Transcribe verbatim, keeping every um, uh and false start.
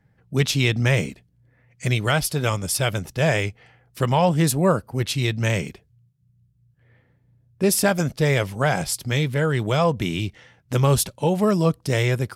which he had made, and he rested on the seventh day from all his work which he had made. This seventh day of rest may very well be the most overlooked day of the